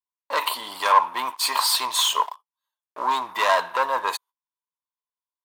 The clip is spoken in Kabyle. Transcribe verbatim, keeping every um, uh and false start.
Ad k-yeg Ṛebbi d tixsi n ssuq, win d-iɛeddan ad as